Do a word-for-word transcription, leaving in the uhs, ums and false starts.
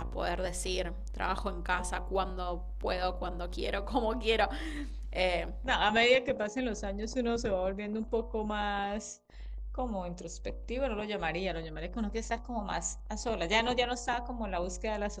a poder decir, trabajo en casa cuando puedo, cuando quiero, como quiero. Eh, no, a medida que pasen los años uno se va volviendo un poco más como introspectivo, no lo llamaría, lo llamaría que uno que está como más a solas, ya no, ya no está como en la búsqueda de la